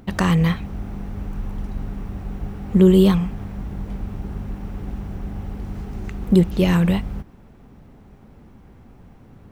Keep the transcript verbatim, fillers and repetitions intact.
อาการนะรู้หรือยังหยุดยาวด้วย